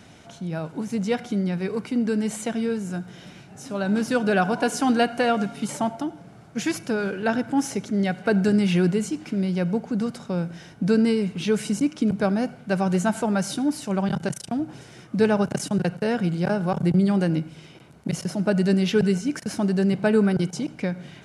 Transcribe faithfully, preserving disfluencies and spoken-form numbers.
qui a osé dire qu'il n'y avait aucune donnée sérieuse sur la mesure de la rotation de la Terre depuis cent ans. Juste, la réponse, c'est qu'il n'y a pas de données géodésiques, mais il y a beaucoup d'autres données géophysiques qui nous permettent d'avoir des informations sur l'orientation de la rotation de la Terre il y a voire des millions d'années. Mais ce ne sont pas des données géodésiques, ce sont des données paléomagnétiques.